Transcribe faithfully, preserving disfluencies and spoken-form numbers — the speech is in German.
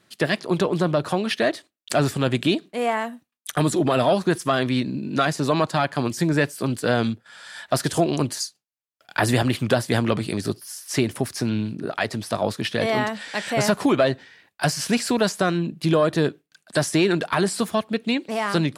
direkt unter unseren Balkon gestellt, also von der W G. Ja. Haben uns oben alle rausgesetzt, war irgendwie ein nicer Sommertag, haben uns hingesetzt und ähm, was getrunken und also wir haben nicht nur das, wir haben glaube ich irgendwie so zehn, fünfzehn Items da rausgestellt ja, und okay. das war cool, weil also es ist nicht so, dass dann die Leute das sehen und alles sofort mitnehmen, ja. sondern die